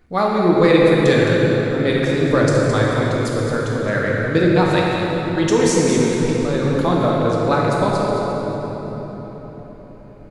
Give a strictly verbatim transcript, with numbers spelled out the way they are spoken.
While we were waiting for dinner, I made a clean breast of my acquaintance with her to Larry, admitting nothing, rejoicing even to keep my own conduct as black as possible.